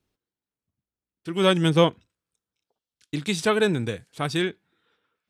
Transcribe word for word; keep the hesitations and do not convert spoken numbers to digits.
들고 다니면서 읽기 시작을 했는데 사실